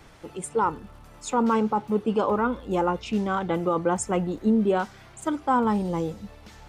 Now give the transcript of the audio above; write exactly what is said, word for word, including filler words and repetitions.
Islam. Seramai empat puluh tiga orang ialah Cina dan dua belas lagi India serta lain-lain.